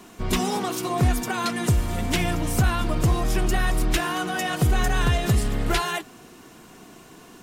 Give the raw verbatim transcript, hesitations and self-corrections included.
Думал, что я справлюсь, я не был самым лучшим для тебя, но я стараюсь.